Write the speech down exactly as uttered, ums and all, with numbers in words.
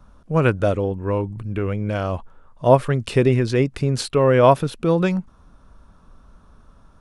What had that old rogue been doing now? Offering Kitty his eighteen-story office building?